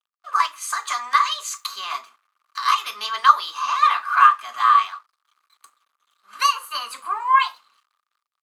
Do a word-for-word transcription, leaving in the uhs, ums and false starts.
Like such a nice kid. I didn't even know he had a crocodile. This is great.